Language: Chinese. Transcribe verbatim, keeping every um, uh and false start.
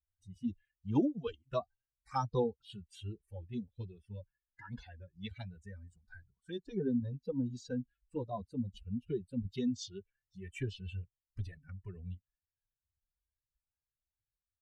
体系有伪的，他都是持否定或者说感慨的、遗憾的这样一种态度。所以这个人能这么一生做到这么纯粹、这么坚持，也确实是不简单、不容易。